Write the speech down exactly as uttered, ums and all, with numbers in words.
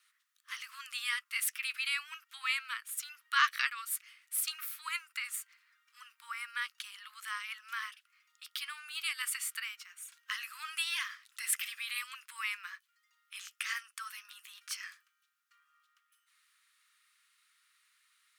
Algún día te escribiré un poema sin pájaros, sin fuentes, un poema que eluda el mar y que no mire a las estrellas. Algún día te escribiré un poema, el canto de mi dicha.